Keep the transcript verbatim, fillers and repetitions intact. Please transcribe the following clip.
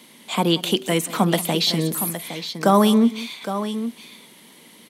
How do you keep those conversations going? going?